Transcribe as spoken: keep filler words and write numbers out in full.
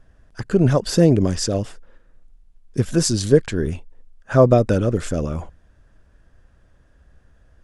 I couldn't help saying to myself, if this is victory, how about that other fellow?